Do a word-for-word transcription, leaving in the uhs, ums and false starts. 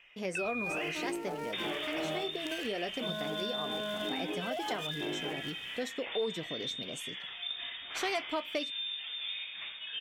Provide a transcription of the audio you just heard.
هزار و نهصد و شصت میلادی تنش‌های بین ایالات متحده آمریکا و اتحاد جماهیر شوروی داشت به اوج خودش می‌رسید. شاید پاپ فکر